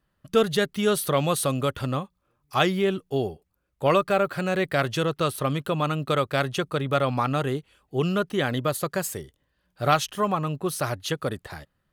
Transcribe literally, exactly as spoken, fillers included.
ଅନ୍ତର୍ଜାତୀୟ ଶ୍ରମ ସଂଗଠନ ଆଇ ଏଲ୍ ଓ କଳକାରଖାନାରେ କାର୍ଯ୍ୟରତ ଶ୍ରମିକମାନଙ୍କର କାର୍ଯ୍ୟ କରିବାର ମାନରେ ଉନ୍ନତି ଆଣିବା ସକାଶେ ରାଷ୍ଟ୍ରମାନଙ୍କୁ ସାହାଯ୍ୟ କରିଥାଏ ।